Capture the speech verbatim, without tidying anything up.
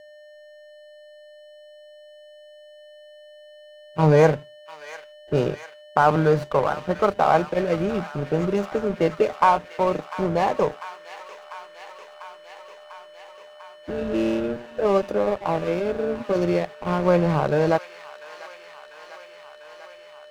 A ver, que Pablo Escobar se cortaba el pelo allí. Tú tendrías que sentirte afortunado. Y lo otro, a ver, podría... Ah, bueno, hablo de la